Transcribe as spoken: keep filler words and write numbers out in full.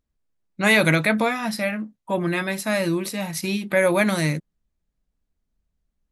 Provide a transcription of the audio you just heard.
No, yo creo que puedes hacer como una mesa de dulces así, pero bueno, de